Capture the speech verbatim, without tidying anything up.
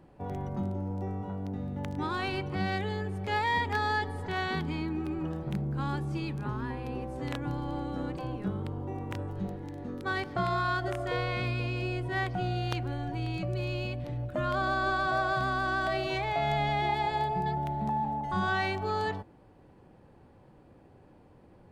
My parents cannot stand him, 'cause he rides the rodeo. My father says that he will leave me crying. I would